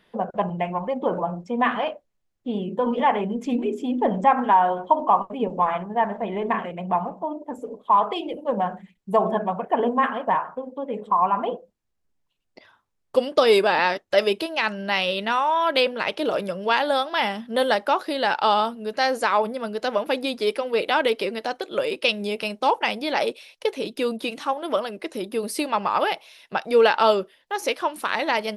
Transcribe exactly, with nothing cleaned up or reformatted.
mà cần đánh bóng tên tuổi của bạn trên mạng ấy, thì tôi nghĩ là đến chín mươi chín phần trăm là không có cái gì ở ngoài nên ra mới phải lên mạng để đánh bóng ấy. Tôi thật sự khó tin những người mà giàu thật mà vẫn cần lên mạng ấy bà, tôi tôi thấy khó lắm ấy. Cũng tùy bà, tại vì cái ngành này nó đem lại cái lợi nhuận quá lớn mà, nên là có khi là ờ người ta giàu nhưng mà người ta vẫn phải duy trì công việc đó để kiểu người ta tích lũy càng nhiều càng tốt này. Với lại cái thị trường truyền thông nó vẫn là một cái thị trường siêu màu mỡ ấy, mặc dù là ừ nó sẽ không phải là dành